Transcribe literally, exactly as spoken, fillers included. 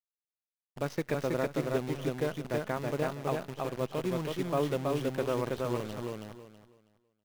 Va ser catedràtic de música de cambra al Conservatori Municipal de Música de Barcelona.